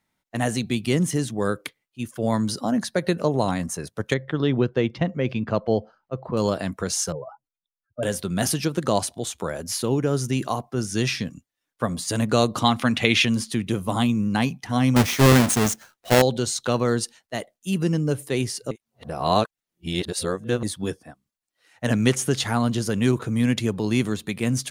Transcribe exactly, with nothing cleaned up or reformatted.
And as he begins his work, he forms unexpected alliances, particularly with a tent-making couple, Aquila and Priscilla. But as the message of the gospel spreads, so does the opposition. From synagogue confrontations to divine nighttime assurances, Paul discovers that even in the face of dog, he is with him. And amidst the challenges, a new community of believers begins to